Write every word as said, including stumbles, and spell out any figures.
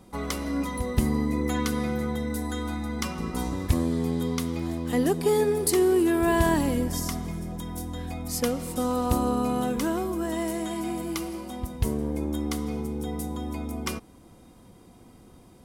I look into your eyes, so far away.